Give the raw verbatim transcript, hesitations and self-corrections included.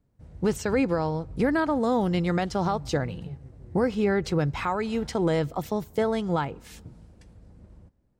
With Cerebral, you're not alone in your mental health journey. We're here to empower you to live a fulfilling life.